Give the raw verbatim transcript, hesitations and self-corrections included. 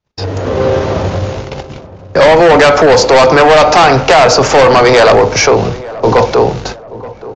Jag vågar påstå att med våra tankar så formar vi hela vår person, på gott och ont.